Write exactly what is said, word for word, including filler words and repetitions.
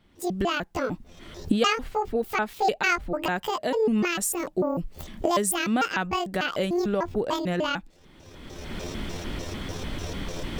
blaetɔ̃. Ya ƒoƒo fafe aƒo gake enu masẽ o le zã me abe ga enyi lɔƒo ene la.